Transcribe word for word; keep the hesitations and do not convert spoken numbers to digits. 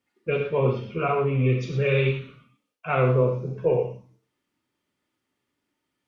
that was ploughing its way out of the port.